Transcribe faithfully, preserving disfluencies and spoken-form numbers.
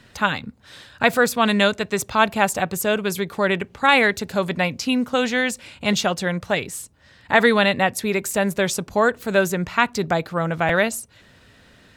time. I first want to note that this podcast episode was recorded prior to covid nineteen closures and shelter in place. Everyone at NetSuite extends their support for those impacted by coronavirus.